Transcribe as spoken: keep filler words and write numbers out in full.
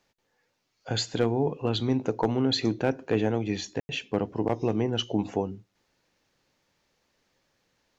Estrabó l'esmenta com una ciutat que ja no existeix però probablement es confon.